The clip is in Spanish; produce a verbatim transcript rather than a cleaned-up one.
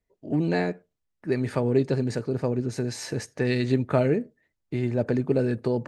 Una de mis favoritas, de mis actores favoritos es este Jim Carrey y la película de Todo